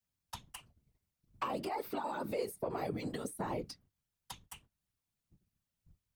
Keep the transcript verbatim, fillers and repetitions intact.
I get flower vase for my window side.